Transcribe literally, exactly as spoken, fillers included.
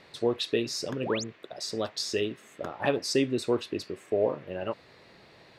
workspace. I'm going to go ahead and select save. Uh, I haven't saved this workspace before, and I don't